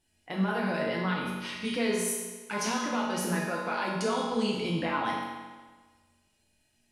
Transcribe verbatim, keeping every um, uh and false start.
and motherhood and life. Because I talk about this in my book, but I don't believe in balance.